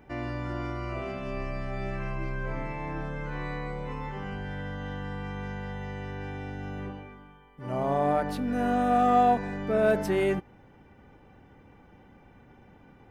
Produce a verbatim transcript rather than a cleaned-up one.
Not now, but in